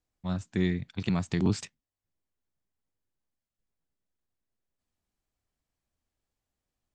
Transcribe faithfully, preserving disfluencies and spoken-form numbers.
más te, al que más te guste.